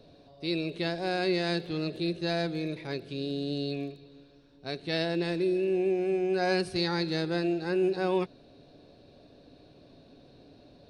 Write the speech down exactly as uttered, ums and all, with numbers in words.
تلك آيات الكتاب الحكيم. أكان للناس عجبا أن أوحى